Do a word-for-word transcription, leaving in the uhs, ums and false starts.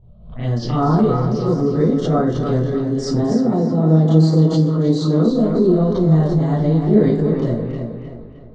As I and Silverbridge are together in this matter, I thought I'd just let you Grace know that we ought to have had a very good day.